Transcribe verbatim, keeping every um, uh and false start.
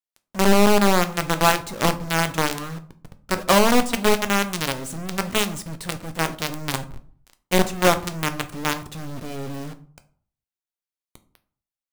The landlord had the right to open our door, but only to bring in our meals and even things we took without getting up, interrupting them with laughter and gaiety.